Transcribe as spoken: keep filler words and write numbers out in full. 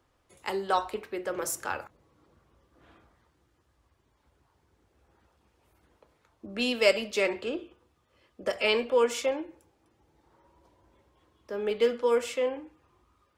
and lock it with the mascara. Be very gentle. The end portion, the middle portion,